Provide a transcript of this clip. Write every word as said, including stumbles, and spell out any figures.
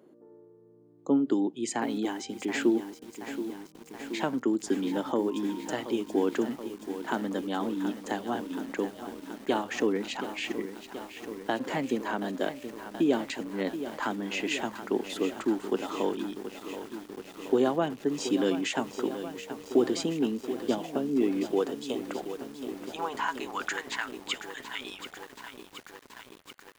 攻读以撒以亚先知书，上主子民的后裔在列国中，他们的苗裔在万民中，要受人赏识。凡看见他们的，必要承认他们是上主所祝福的后裔。我要万分喜乐于上主，我的心灵要欢悦于我的天主，因为他给我穿上救恩的衣服。